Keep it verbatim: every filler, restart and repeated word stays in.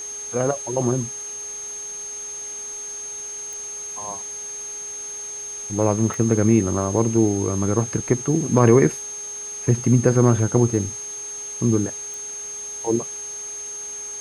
لا لا والله مهم. اه والله العظيم الخيل ده جميل، انا برضو لما رحت ركبته ظهري وقف، حلفت مين تلاتة ما مش هركبه تاني. الحمد لله. والله